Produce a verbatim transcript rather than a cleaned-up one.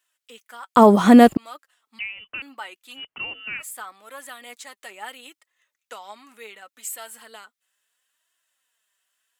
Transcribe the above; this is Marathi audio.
एका आव्हानात्मक माउंटेन बायकिंग सामोरं जाण्याच्या तयारीत टॉम वेडापिसा झाला.